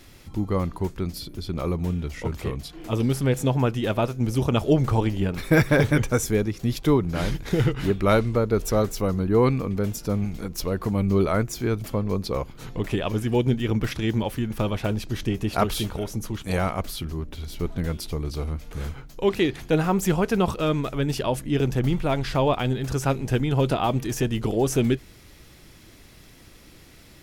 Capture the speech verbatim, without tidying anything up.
Buga und Koblenz ist in aller Munde, schön okay. für uns. Also müssen wir jetzt nochmal die erwarteten Besucher nach oben korrigieren. Das werde ich nicht tun, nein. Wir bleiben bei der Zahl zwei Millionen und wenn es dann zwei Komma null eins wird, freuen wir uns auch. Okay, aber Sie wurden in Ihrem Bestreben auf jeden Fall wahrscheinlich bestätigt Abs- durch den großen Zuspruch. Ja, absolut. Das wird eine ganz tolle Sache. Ja. Okay, dann haben Sie heute noch, ähm, wenn ich auf Ihren Terminplan schaue, einen interessanten Termin. Heute Abend ist ja die große mit